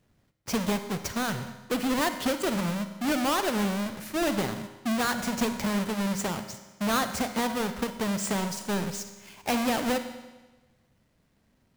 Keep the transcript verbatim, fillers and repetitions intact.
to get the time. If you have kids at home, you're modeling for them not to take time for themselves, not to ever put themselves first. And yet what